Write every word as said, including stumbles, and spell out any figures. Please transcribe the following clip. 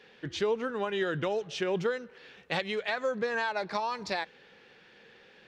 Your children, one of your adult children, have you ever been out of contact